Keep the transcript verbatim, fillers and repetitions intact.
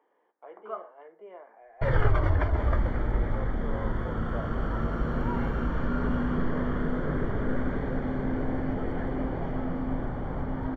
I think Kok. I think I, I